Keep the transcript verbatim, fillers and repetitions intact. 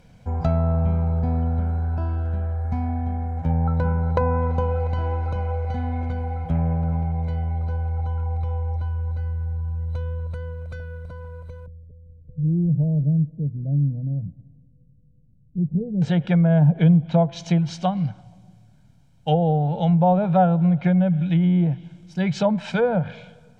Vi har ventet lenge nå. Vi trives ikke med unntakstilstand. Og om bare verden kunne bli slik som før,